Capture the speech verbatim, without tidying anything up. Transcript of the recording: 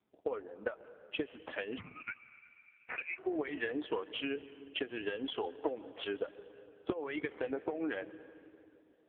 惑人的，却是陈述的，不为人所知，却是人所共知的。作为一个神的工人，